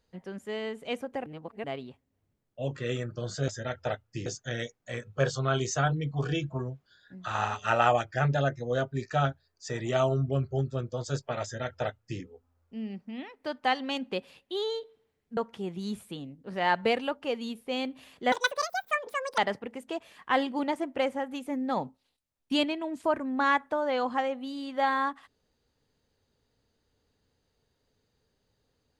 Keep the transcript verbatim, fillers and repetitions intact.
Entonces, eso te recomendaría. Ok, entonces ser atractivo. Es, eh, eh, personalizar mi currículum a, a la vacante a la que voy a aplicar sería un buen punto entonces para ser atractivo. Ujú, totalmente. Y lo que dicen, o sea, ver lo que dicen, las claras, porque es que algunas empresas dicen no, tienen un formato de hoja de vida